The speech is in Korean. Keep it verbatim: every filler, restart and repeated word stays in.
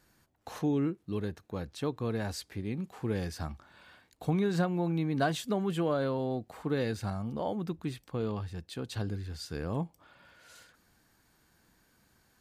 쿨 노래 듣고 왔죠. 거래 아스피린 쿨의 애상. 공일삼공님이 날씨 너무 좋아요. 쿨의 애상 너무 듣고 싶어요 하셨죠. 잘 들으셨어요.